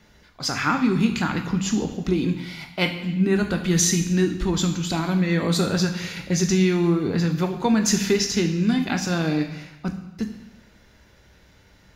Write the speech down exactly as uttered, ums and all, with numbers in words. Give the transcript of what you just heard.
Og så har vi jo helt klart et kulturproblem, at netop der bliver set ned på, som du starter med også. Altså, altså det er jo, altså hvor går man til fest henne, ikke? Altså, og det,